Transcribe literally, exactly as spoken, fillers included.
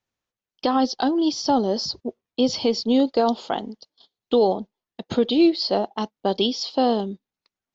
Guy's only solace is his new girlfriend, Dawn, a producer at Buddy's firm.